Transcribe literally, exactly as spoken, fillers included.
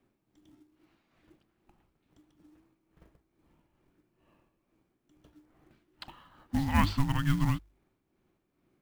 Здравствуйте, дорогие друзья.